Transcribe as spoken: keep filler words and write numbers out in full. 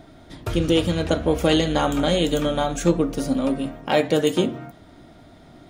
কিন্তু এখানে তার প্রোফাইলে নাম নাই, এই জন্য নাম শো করতেছে না। ওকে, আরেকটা দেখি।